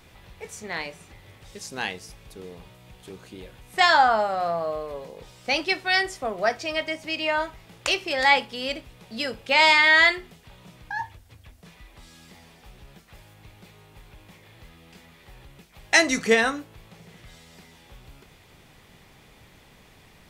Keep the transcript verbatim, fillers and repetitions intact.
It's nice. It's nice to to hear. So, thank you friends for watching at this video. If you like it, you can and you can